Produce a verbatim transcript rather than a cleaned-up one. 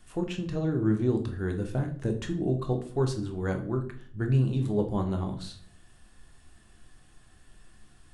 Fortune teller revealed to her the fact that two occult forces were at work bringing evil upon the house.